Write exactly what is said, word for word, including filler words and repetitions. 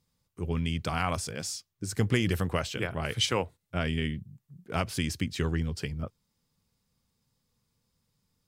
or need dialysis, it's a completely different question, yeah, right? For sure. Uh, you absolutely speak to your renal team. That